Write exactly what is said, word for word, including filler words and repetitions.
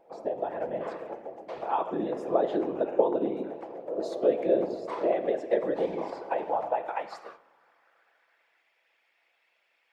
Stand by, had a mask. After the installation, the quality, the speakers, the ambience, everything is A one. They've aced it.